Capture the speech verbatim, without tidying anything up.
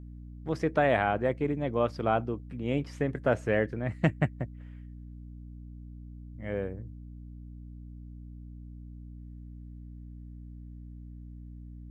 você tá errado. É aquele negócio lá do cliente sempre tá certo, né? É,